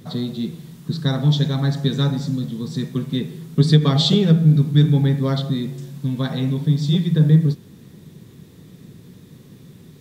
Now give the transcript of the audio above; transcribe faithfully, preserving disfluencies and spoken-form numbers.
Aí de que os caras vão chegar mais pesado em cima de você, porque por ser baixinho, no primeiro momento eu acho que não vai, é inofensivo, e também por